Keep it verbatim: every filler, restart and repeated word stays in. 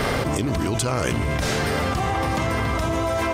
in real time.